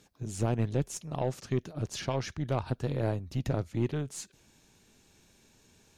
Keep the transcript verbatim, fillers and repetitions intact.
Seinen letzten Auftritt als Schauspieler hatte er in Dieter Wedels